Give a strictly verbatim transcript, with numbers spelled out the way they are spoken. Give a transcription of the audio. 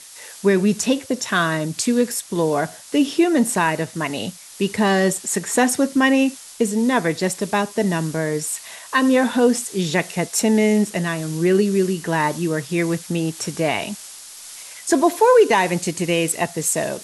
where we take the time to explore the human side of money, because success with money is never just about the numbers. I'm your host, Jacquette Timmons, and I am really, really glad you are here with me today. So before we dive into today's episode,